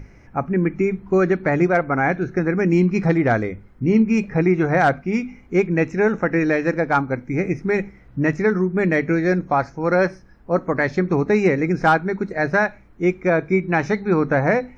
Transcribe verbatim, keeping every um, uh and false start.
अपनी मिट्टी को जब पहली बार बनाए तो उसके अंदर में नीम की खली डालें। नीम की खली जो है आपकी एक नेचुरल फर्टिलाइजर का काम करती है। इसमें नेचुरल रूप में नाइट्रोजन, फास्फोरस और पोटेशियम तो होता ही है, लेकिन साथ में कुछ ऐसा एक कीटनाशक भी होता है